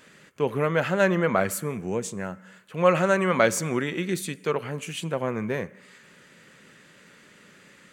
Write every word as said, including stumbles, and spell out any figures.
또 그러면 하나님의 말씀은 무엇이냐? 정말 하나님의 말씀은 우리에게 이길 수 있도록 주신다고 하는데